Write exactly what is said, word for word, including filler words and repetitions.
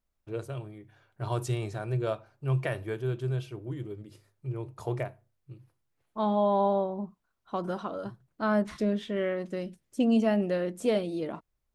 这个三文鱼，然后煎一下，那个那种感觉，这个真的是无与伦比，那种口感。嗯哦，好的好的，那就是对，听一下你的建议，然后。